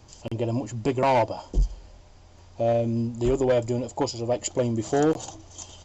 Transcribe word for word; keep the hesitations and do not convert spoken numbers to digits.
and get a much bigger arbor. Um, the other way of doing it, of course, as I've explained before,